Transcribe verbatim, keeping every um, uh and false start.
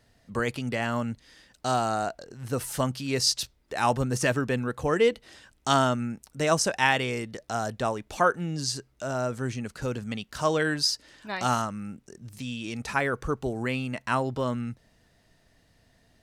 breaking down uh, the funkiest album that's ever been recorded. Um, they also added uh, Dolly Parton's uh, version of Coat of Many Colors. Nice. Um, the entire Purple Rain album.